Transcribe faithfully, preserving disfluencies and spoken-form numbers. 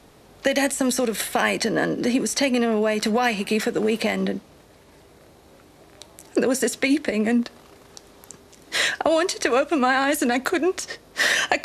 They'd had some sort of fight, and, and he was taking her away to Waiheke for the weekend, and, and there was this beeping, and I wanted to open my eyes, and I couldn't. I